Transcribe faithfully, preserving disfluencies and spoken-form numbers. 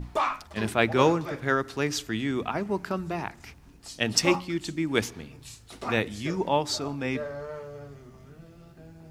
And if I go and prepare a place for you, I will come back and take you to be with me, that you also may